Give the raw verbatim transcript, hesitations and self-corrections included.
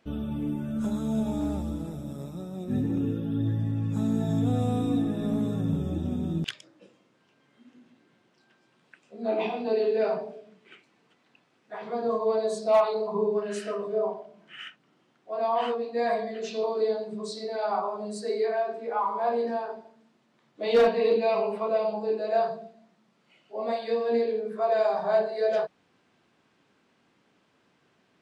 إن الحمد لله نحمده ونستعينه ونستغفره ونعوذ بالله من شرور أنفسنا ومن سيئات أعمالنا من يهده الله فلا مضل له ومن يضلل فلا هادي له